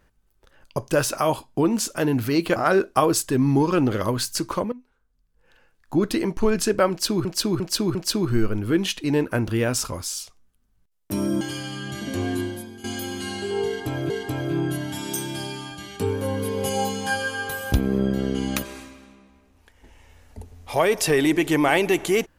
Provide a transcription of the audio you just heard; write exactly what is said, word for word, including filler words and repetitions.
ob das auch uns einen Weg all aus dem Murren rauszukommen? Gute Impulse beim Zu- Zu- Zu- Zuhören wünscht Ihnen Andreas Ross. Heute, liebe Gemeinde, geht